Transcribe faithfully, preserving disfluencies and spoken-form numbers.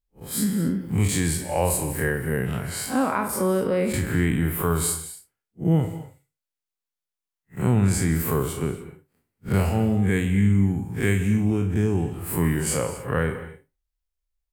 mm-hmm. which is also very, very nice. Oh, absolutely. To create your first, well, I don't want to say your first, but the home that you that you would build for yourself, right?